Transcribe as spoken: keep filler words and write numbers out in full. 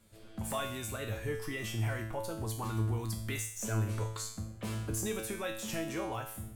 Five years later, her creation Harry Potter was one of the world's best-selling books. It's never too late to change your life.